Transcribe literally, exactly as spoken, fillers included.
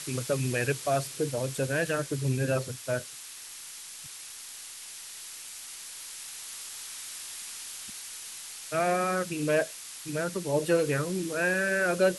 मतलब मेरे पास तो बहुत जगह है जहाँ पे घूमने जा सकता है। आ, मैं मैं तो बहुत जगह गया हूँ। मैं अगर